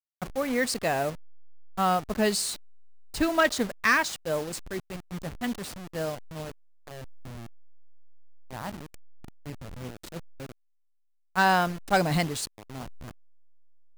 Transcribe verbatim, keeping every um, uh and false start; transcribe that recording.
four years ago, uh, because too much of Asheville was creeping into Hendersonville, North Carolina. Um, talking about Hendersonville.